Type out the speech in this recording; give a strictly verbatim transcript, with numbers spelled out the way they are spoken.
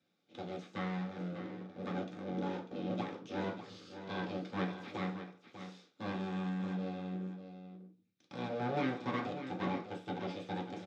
dove stanno dove appunto un viaggio eh, in Croazia. E, e non mi ha ancora detto qual è questo processo,